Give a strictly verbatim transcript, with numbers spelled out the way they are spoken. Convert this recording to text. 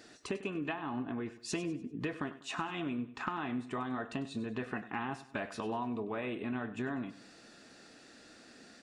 ticking down, and we've seen different chiming times drawing our attention to different aspects along the way in our journey.